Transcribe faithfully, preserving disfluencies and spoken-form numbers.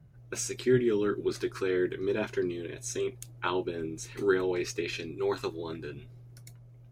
A security alert was declared mid-afternoon at Saint Albans railway station north of London.